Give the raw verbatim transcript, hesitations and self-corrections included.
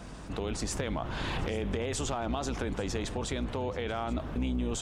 todo el sistema. Eh, de esos, además, el treinta y seis por ciento eran niños